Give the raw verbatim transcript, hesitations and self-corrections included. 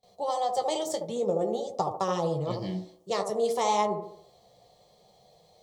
กลัวเราจะไม่รู้สึกดีเหมือนวันนี้ต่อไปเนาะอยากจะมีแฟน